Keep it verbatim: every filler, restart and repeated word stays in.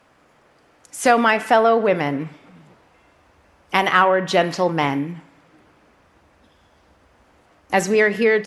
So, my fellow women and our gentlemen, as we are here